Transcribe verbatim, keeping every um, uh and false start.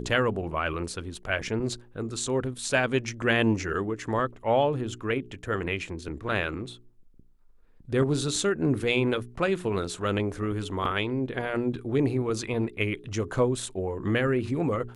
terrible violence of his passions, and the sort of savage grandeur which marked all his great determinations and plans, there was a certain vein of playfulness running through his mind, and when he was in a jocose or merry humor,